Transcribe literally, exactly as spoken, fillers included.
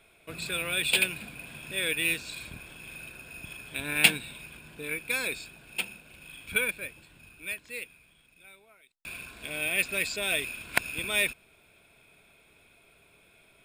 Acceleration, there it is, and there it goes. Perfect, and that's it. No worries. Uh, as they say, you may have